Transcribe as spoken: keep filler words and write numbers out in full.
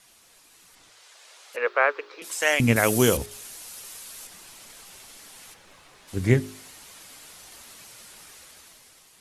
And if I have to keep saying it, I will. Forgive.